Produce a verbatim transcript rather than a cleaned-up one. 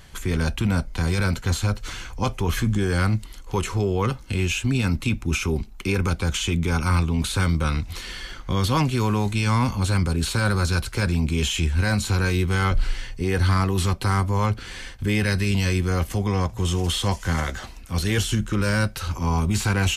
féle tünettel jelentkezhet, attól függően, hogy hol és milyen típusú érbetegséggel állunk szemben. Az angiológia az emberi szervezet keringési rendszereivel, érhálózatával, véredényeivel foglalkozó szakág. Az érszűkület, a viszeres